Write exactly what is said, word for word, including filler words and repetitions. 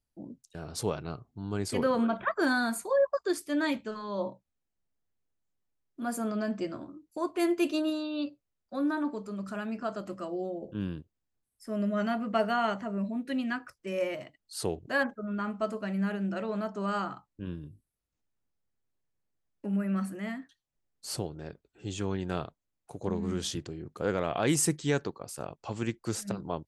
いや、そうやな。ほんまにそうや。けど、まあ多分、そういうことしてないと、まあその、なんていうの、後天的に女の子との絡み方とかを、うん、その学ぶ場が多分本当になくて、そう。だからそのナンパとかになるんだろうなとは、うん、思いますね。そうね。非常にな、心苦しいというか、うん、だから相席屋とかさ、パブリックスタンド、うん、まあ